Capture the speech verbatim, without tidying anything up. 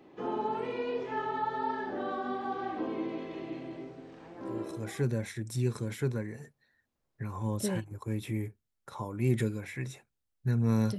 合适的时机、合适的人，然后才对会去考虑这个事情。那么，